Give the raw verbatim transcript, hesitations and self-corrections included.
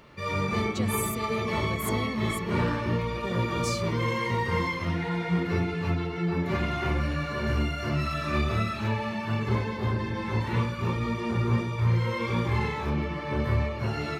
Just sitting and listening is not going to...